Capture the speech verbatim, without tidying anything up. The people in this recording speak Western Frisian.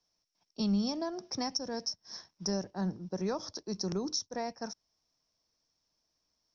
Ynienen knetteret der in berjocht út de lûdsprekker.